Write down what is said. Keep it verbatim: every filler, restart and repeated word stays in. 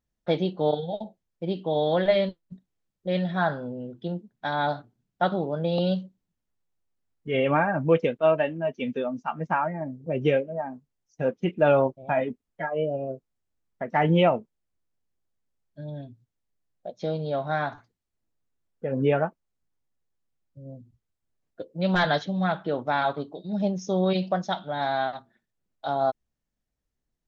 thế thì cố thế thì cố lên lên hẳn kim à, cao thủ luôn đi. Dễ mà, bữa trước tôi đánh ờ, chiến tướng sáu mươi sáu nha, bây giờ nó là sở thích là Thế à? phải cay ờ, phải cay nhiều, Ừ, phải chơi nhiều ha. chơi nhiều đó. Ừ. Nhưng mà nói chung là kiểu vào thì cũng hên xui, quan trọng là